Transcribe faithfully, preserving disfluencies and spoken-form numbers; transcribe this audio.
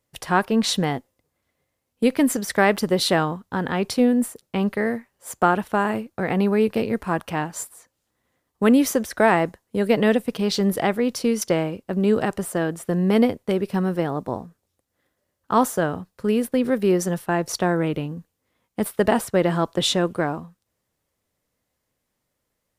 Talking Schmidt. You can subscribe to the show on iTunes, Anchor, Spotify, or anywhere you get your podcasts. When you subscribe, you'll get notifications every Tuesday of new episodes the minute they become available. Also, please leave reviews and a five-star rating. It's the best way to help the show grow.